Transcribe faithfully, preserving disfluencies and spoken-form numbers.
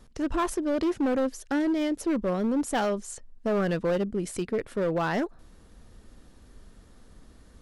to the possibility of motives unanswerable in themselves, though unavoidably secret for a while?